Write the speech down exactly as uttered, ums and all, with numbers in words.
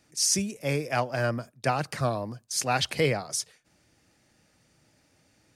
C A L M dot com slash chaos.